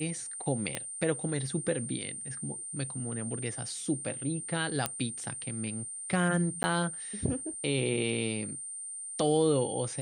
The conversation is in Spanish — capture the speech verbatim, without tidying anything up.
es comer, pero comer súper bien. Es como, me como una hamburguesa súper rica, la pizza que me encanta, eh, todo, o sea.